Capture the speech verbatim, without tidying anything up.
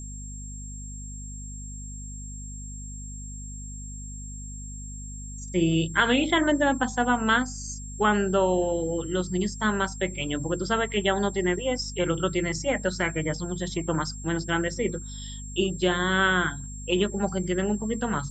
Sí, a mí realmente me pasaba más cuando los niños estaban más pequeños, porque tú sabes que ya uno tiene diez y el otro tiene siete, o sea que ya son muchachitos más o menos grandecitos y ya ellos como que entienden un poquito más.